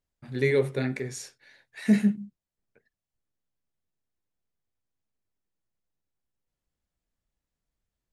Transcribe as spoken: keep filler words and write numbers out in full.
League of Tanques.